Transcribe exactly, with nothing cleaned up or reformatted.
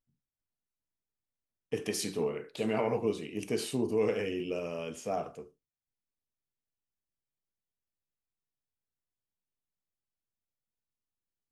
il tessitore, chiamiamolo così, il tessuto e il, il sarto.